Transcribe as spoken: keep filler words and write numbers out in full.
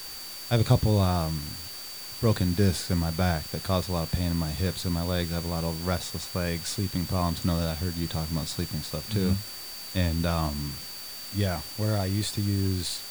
I have a couple um, broken discs in my back that cause a lot of pain in my hips and my legs. I have a lot of restless legs, sleeping problems. I know that I heard you talking about sleeping stuff too. Mm-hmm. And um, yeah, where I used to use